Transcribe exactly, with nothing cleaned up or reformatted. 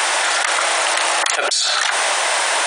Oops.